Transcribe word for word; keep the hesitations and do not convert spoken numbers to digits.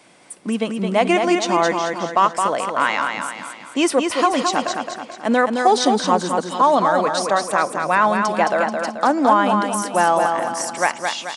leaving, leaving negatively, negatively charged, charged carboxylate, carboxylate ions. ions. These repel each other, and their repulsion causes the polymer, which starts out wound together, to unwind, swell, and stretch.